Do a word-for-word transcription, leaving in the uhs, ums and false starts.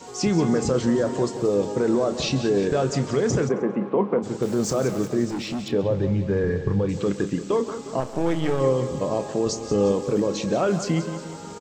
Sigur, mesajul ei a fost preluat și de, de alți influenceri de pe TikTok, pentru că dânsa are vreo treizeci și ceva de mii de urmăritori pe TikTok. Apoi a fost preluat și de alții.